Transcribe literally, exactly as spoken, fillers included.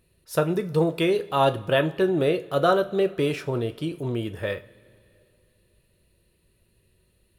संदिग्धों के आज ब्रैम्पटन में अदालत में पेश होने की उम्मीद है।